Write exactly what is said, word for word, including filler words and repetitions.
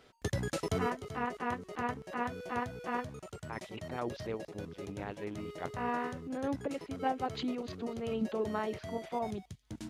Aqui tá o seu pudim, Angelica. Ah, não precisava, tio, estou nem tô mais com fome.